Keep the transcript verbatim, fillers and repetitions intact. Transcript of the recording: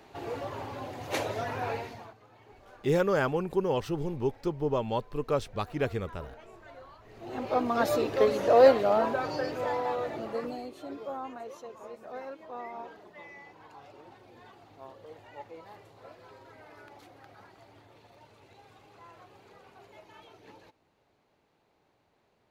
এহেন এমন কোনো অশোভন বক্তব্য বা মত প্রকাশ বাকি রাখে না তারা। Mga secret oil, no? Donation po, may secret oil po.